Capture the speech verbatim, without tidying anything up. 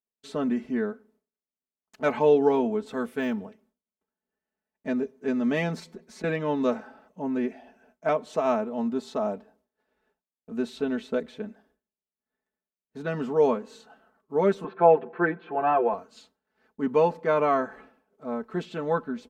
Sunday here. That whole row was her family. And the, and the man st- sitting on the on the outside, on this side of this center section, his name is Royce. Royce was called to preach when I was. We both got our uh, Christian Workers